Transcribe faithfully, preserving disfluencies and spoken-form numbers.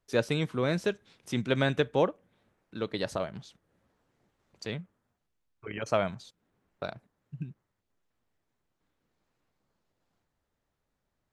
Se hacen influencers simplemente por lo que ya sabemos, ¿sí? Lo que ya sabemos. O sea,